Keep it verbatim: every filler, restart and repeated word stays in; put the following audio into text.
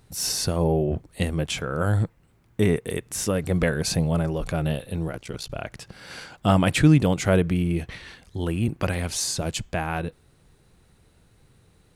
so immature. It, it's like embarrassing when I look on it in retrospect. Um, I truly don't try to be late, but I have such bad